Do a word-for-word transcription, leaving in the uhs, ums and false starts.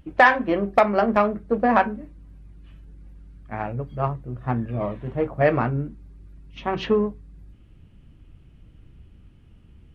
Tráng kiện tâm lẫn thân tôi phải hành chứ. À lúc đó tôi hành rồi tôi thấy khỏe mạnh, sáng suốt.